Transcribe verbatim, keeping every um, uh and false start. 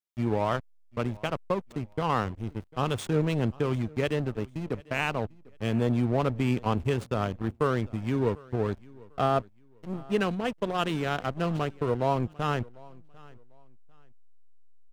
you are, but he's got a folksy charm. He's unassuming until you get into the heat of battle, and then you want to be on his side, referring to you, of course. Uh, you know, Mike Bellotti, I, I've known Mike for a long time.